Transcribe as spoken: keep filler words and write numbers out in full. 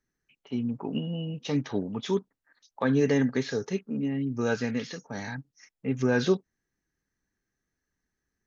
Thì mình cũng tranh thủ một chút, coi như đây là một cái sở thích, ơ, vừa rèn luyện sức khỏe, vừa giúp